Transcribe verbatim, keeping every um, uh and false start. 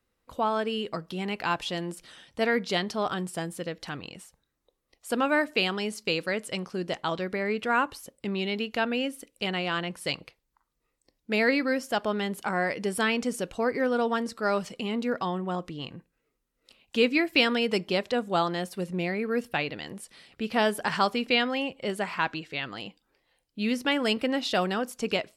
quality, organic options that are gentle on sensitive tummies. Some of our family's favorites include the elderberry drops, immunity gummies, and ionic zinc. Mary Ruth supplements are designed to support your little one's growth and your own well-being. Give your family the gift of wellness with Mary Ruth vitamins, because a healthy family is a happy family. Use my link in the show notes to get